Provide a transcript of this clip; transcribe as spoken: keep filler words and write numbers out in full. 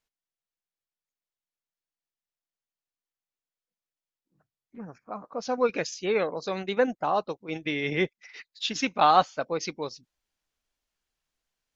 Ma fa- cosa vuoi che sia? Io lo sono diventato, quindi ci si passa, poi si può.